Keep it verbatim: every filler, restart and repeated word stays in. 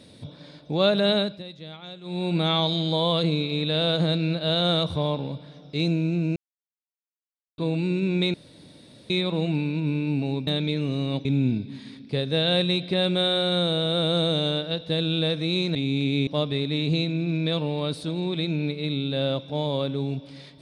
ولا تجعلوا مع الله إلها آخر إنكم من خير مبين كذلك ما أتى الذين من قبلهم من رسول إلا قالوا